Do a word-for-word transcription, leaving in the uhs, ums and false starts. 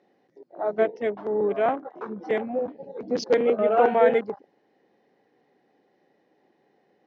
agategura ingemu igizwe n'igikoma n'igitoki